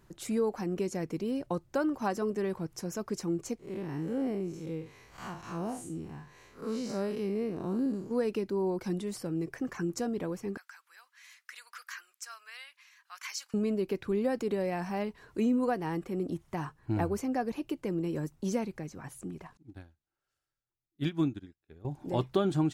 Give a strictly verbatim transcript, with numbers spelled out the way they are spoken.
주요 관계자들이 어떤 과정들을 거쳐서 그 정책을 이제 봐왔습니다. 저희는 어느 누구에게도 견줄 수 없는 큰 강점이라고 생각하고요. 그리고 그 강점을 다시 국민들께 돌려드려야 할 의무가 나한테는 있다라고 음. 생각을 했기 때문에 이 자리까지 왔습니다. 네. 일 분 드릴게요. 네. 어떤 정치